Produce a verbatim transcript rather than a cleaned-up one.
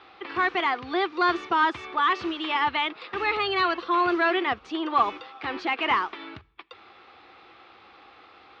Carpet at Live Love Spa's Splash Media event, and we're hanging out with Holland Roden of Teen Wolf. Come check it out.